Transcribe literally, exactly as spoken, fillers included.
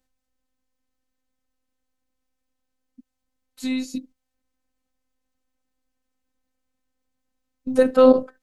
Sí, sí, de todo.